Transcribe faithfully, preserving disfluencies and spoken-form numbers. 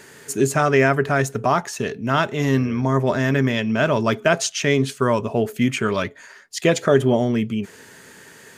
is how they advertise the box set, not in Marvel Anime and Metal. Like that's changed for all the whole future. Like sketch cards will only be